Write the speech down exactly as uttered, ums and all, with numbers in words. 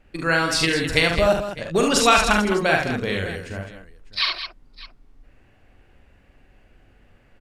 grounds here in Tampa. When was the last time you were back in the Bay Area, Trey?